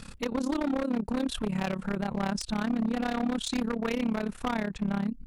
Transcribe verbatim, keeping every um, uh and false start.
It was little more than the glimpse we had of her that last time, and yet I almost see her waiting by the fire tonight.